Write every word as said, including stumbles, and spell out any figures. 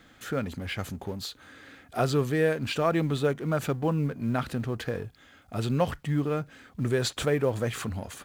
für nicht mehr schaffen konntest. Also wäre ein Stadionbesuch immer verbunden mit einer Nacht im Hotel. Also noch teurer und du wärst zwei Tage weg von Hof.